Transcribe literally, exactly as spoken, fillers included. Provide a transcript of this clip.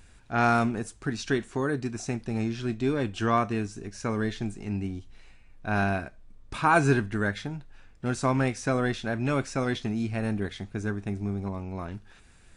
Um, it's pretty straightforward. I do the same thing I usually do. I draw these accelerations in the uh, positive direction. Notice all my acceleration, I have no acceleration in the e-head end direction because everything's moving along the line.